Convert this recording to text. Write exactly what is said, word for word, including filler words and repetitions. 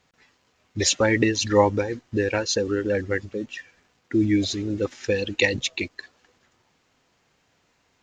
Despite its drawbacks, there are several advantages to using the fair catch kick.